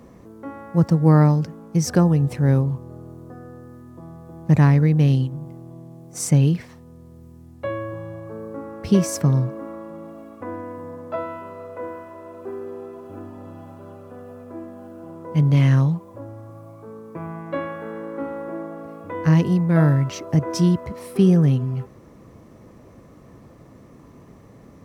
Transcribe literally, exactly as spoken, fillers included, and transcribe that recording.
what the world is going through, that I remain safe, peaceful, and now I emerge a deep feeling